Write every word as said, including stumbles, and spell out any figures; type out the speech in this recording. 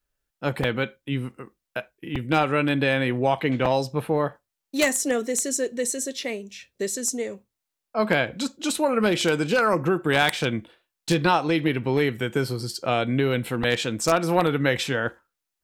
Okay, but you've uh, you've not run into any walking dolls before? Yes, no, this is a this is a change. This is new. Okay, just just wanted to make sure. The general group reaction did not lead me to believe that this was uh, new information, so I just wanted to make sure.